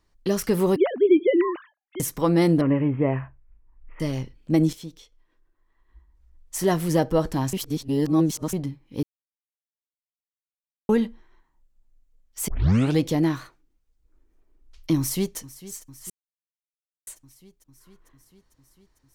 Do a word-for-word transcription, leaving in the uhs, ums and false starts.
Lorsque vous regardez les canards qui se promènent dans les rizières, c'est magnifique. Cela vous apporte un sud et c'est pour les canards. Et ensuite, ensuite, ensuite, ensuite, ensuite, ensuite, ensuite, ensuite.